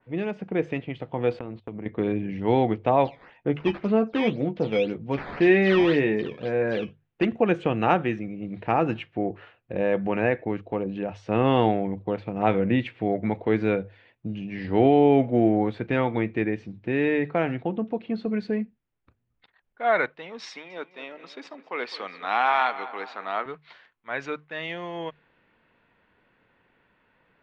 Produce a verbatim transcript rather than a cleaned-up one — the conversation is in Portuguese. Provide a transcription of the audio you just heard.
Vindo nessa crescente, a gente tá conversando sobre coisas de jogo e tal. Eu queria te fazer uma pergunta, velho. Você é, tem colecionáveis em, em casa, tipo, é, boneco de cole- de ação, colecionável ali, tipo, alguma coisa de de jogo? Você tem algum interesse em ter? Cara, me conta um pouquinho sobre isso aí. Cara, tenho sim, eu tenho, não sei se é um colecionável, colecionável, mas eu tenho